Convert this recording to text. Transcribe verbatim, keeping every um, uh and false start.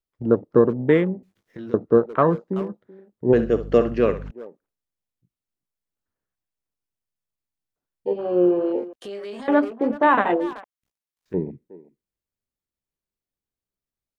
¿El doctor Ben, el doctor Austin o el doctor York? Eh, que deja el hospital. Sí.